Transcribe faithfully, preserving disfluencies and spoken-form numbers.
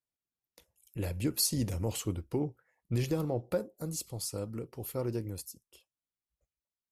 La biopsie d'un morceau de peau n'est généralement pas indispensable pour faire le diagnostic.